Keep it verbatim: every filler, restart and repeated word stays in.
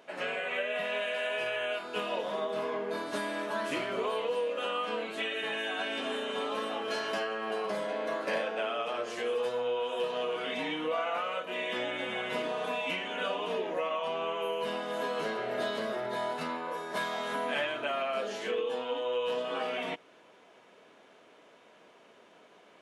have no arms to hold on to, and I'll show you I'll do you no wrong, and I'll show